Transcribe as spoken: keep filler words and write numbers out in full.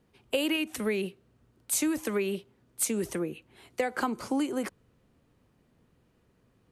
eight eight three, two three two three. They're completely